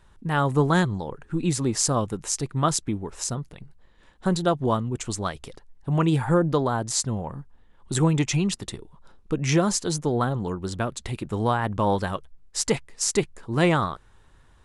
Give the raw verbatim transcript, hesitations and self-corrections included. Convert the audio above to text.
Now the landlord, who easily saw that the stick must be worth something, hunted up one which was like it, and when he heard the lad snore, was going to change the two. But just as the landlord was about to take it, the lad bawled out, "Stick, stick, lay on!"